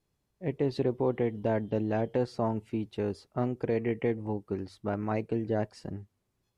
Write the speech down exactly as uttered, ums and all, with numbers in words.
It is reported that the latter song features uncredited vocals by Michael Jackson.